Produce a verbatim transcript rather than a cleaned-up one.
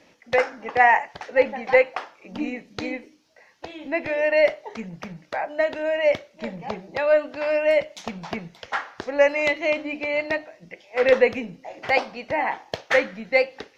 Big guitar, reggae, big, give, give. Nagore, give, give. Pam nagore, give, give. Nyawal gore, give, give. Fulani khaji ke nak, reda give. Big guitar, reggae, big.